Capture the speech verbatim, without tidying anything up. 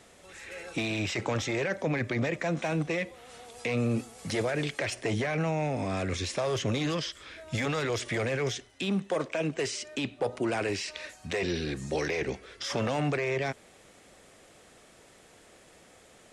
y se considera como el primer cantante en llevar el castellano a los Estados Unidos y uno de los pioneros importantes y populares del bolero. Su nombre era